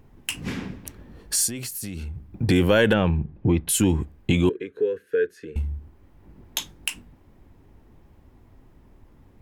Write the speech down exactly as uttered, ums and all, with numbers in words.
sixty divide am with two, e go equal thirty.